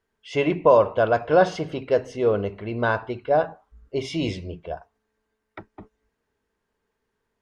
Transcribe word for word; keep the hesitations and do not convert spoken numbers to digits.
Si riporta la classificazione climatica e sismica.